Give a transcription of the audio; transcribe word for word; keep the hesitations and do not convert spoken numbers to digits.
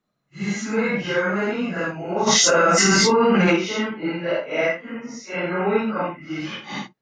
This made Germany the most successful nation in the Athens canoeing competition.